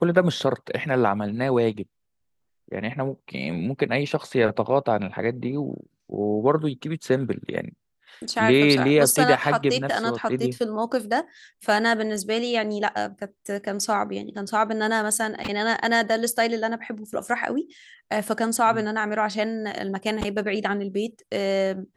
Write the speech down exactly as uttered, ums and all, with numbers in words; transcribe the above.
كل ده مش شرط احنا اللي عملناه واجب. يعني احنا ممكن ممكن اي شخص يتغاضى عن الحاجات دي و... وبرضه يكيب ات سيمبل يعني. مش عارفة ليه بصراحة. ليه بص انا ابتدي احجب اتحطيت نفسي انا اتحطيت وابتدي. في الموقف ده. فانا بالنسبة لي يعني لا، كانت كان صعب، يعني كان صعب ان انا مثلا، يعني انا انا ده الستايل اللي انا بحبه في الافراح قوي. آه، فكان صعب ان انا اعمله عشان المكان هيبقى بعيد عن البيت. آه،